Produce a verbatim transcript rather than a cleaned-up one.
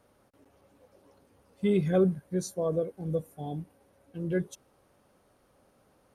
He helped his father on the farm and did chores.